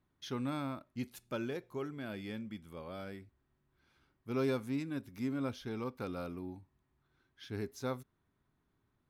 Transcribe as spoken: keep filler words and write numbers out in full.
שונה, יתפלא כל מעיין בדבריי, ולא יבין את ג' השאלות הללו שהצב